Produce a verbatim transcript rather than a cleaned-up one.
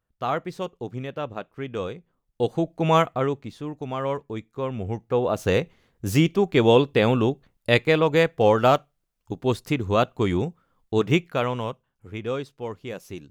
তাৰ পিছত অভিনেতা ভাতৃদ্বয় অশোক কুমাৰ আৰু কিশোৰ কুমাৰৰ ঐক্যৰ মুহূৰ্তও আছে, যিটো কেৱল তেওঁলোক একেলগে পৰ্দাত উপস্থিত হোৱাতকৈও অধিক কাৰণত হৃদয়স্পৰ্শী আছিল।